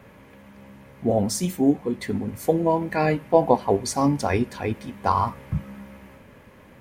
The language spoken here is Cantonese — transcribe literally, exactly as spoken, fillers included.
黃師傅去屯門豐安街幫個後生仔睇跌打